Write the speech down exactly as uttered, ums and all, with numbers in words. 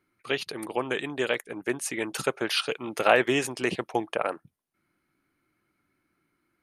Spricht im Grunde indirekt in winzigen Trippelschritten drei wesentliche Punkte an.